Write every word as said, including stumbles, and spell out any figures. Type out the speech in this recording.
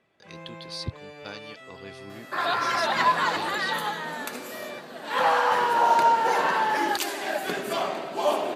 et toutes ses compagnes auraient voulu assister à la